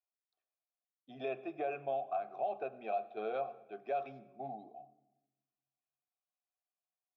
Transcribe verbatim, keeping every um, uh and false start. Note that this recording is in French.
Il est également un grand admirateur de Gary Moore.